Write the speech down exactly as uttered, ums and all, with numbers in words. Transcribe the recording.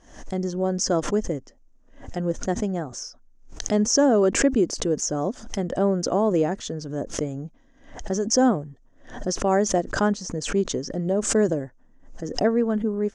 and is oneself with it, and with nothing else, and so attributes to itself, and owns all the actions of that thing, as its own, as far as that consciousness reaches, and no further, as everyone who